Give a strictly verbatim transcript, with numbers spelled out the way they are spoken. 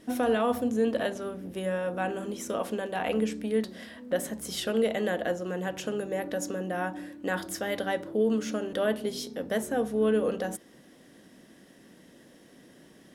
verlaufen sind. Also wir waren noch nicht so aufeinander eingespielt. Das hat sich schon geändert. Also man hat schon gemerkt, dass man da nach zwei, drei Proben schon deutlich besser wurde und dass